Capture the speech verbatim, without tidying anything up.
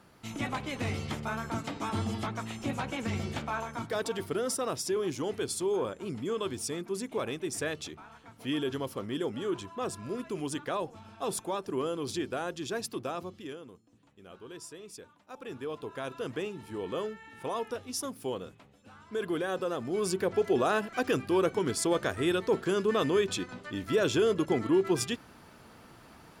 Cátia de França nasceu em João Pessoa em mil novecentos e quarenta e sete. Filha de uma família humilde, mas muito musical, aos quatro anos de idade já estudava piano. E na adolescência aprendeu a tocar também violão, flauta e sanfona. Mergulhada na música popular, a cantora começou a carreira tocando na noite e viajando com grupos de